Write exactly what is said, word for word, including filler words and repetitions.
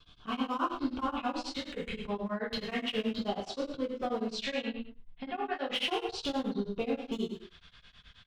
I have often thought how stupid people were to venture into that swiftly flowing stream, and over those sharp stones with bare feet.